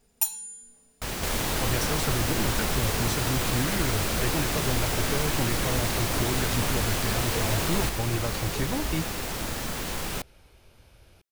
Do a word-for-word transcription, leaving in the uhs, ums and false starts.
Alors bien sûr, ça veut dire en fait qu'on s'habitue et qu'on n'est pas dans la compète, qu'on n'est pas en train de courir dix tours de faire, de faire un tour, on y va tranquillement. Et